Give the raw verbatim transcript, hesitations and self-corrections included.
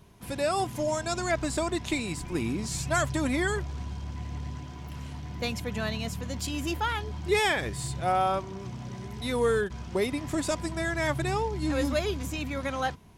Fidel for another episode of Cheese, please. Snarf Dude here. Thanks for joining us for the cheesy fun. Yes. Um, you were waiting for something there, Daffodil? You... I was waiting to see if you were going to let